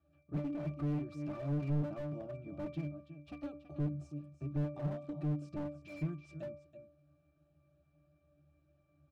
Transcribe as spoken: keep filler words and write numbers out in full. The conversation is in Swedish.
Ready to get your style without blowing your budget? Check out Quince. They've got all the good stuff, shirts and